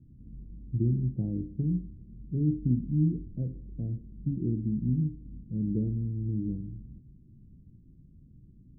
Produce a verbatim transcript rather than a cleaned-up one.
Din Tai Fung, A T E X S C A D E, and Danny Meagan.